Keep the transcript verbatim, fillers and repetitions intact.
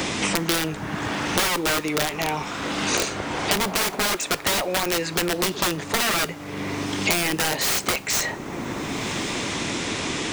from being roadworthy right now. Every brake works, but that one has been leaking fluid and uh, sticks.